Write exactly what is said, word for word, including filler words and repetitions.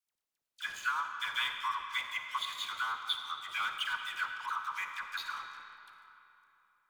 Le zampe vengono quindi posizionate sulla bilancia ed accuratamente pesate.